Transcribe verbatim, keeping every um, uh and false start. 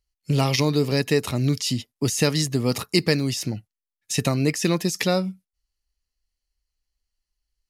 L'argent devrait être un outil au service de votre épanouissement. C'est un excellent esclave?